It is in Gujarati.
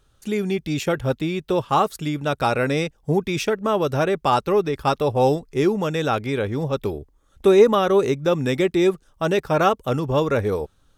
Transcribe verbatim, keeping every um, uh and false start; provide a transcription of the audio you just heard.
સ્લીવની ટી શર્ટ હતી તો હાફ સ્લીવના કારણે હું ટી શર્ટમાં વધારે પાતળો દેખાતો હોઉં એવું મને લાગી રહ્યું હતું તો એ મારો એકદમ નેગેટિવ અને ખરાબ અનુભવ રહ્યો